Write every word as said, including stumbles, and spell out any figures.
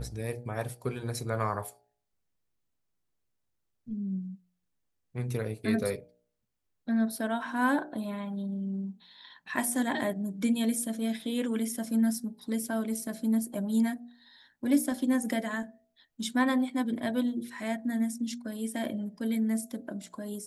بس دايرة معارف كل الناس اللي أنا أعرفها. مم. أنت رأيك إيه انا بس طيب؟ انا بصراحة يعني حاسة لا ان الدنيا لسه فيها خير، ولسه في ناس مخلصة، ولسه في ناس امينة، ولسه في ناس جدعة. مش معنى ان احنا بنقابل في حياتنا ناس مش كويسة ان كل الناس تبقى مش كويسة.